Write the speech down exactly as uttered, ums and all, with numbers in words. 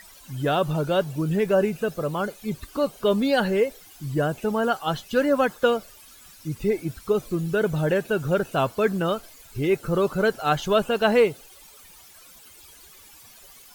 या भागात गुन्हेगारीचं प्रमाण इतकं कमी आहे याचं मला आश्चर्य वाटतं. इथे इतकं सुंदर भाड्याचं घर सापडणं हे खरोखरच आश्वासक आहे.